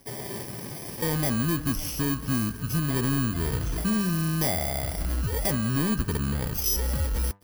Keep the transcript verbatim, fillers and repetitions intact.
É uma milkshake de morango. Hum, é muito cremoso.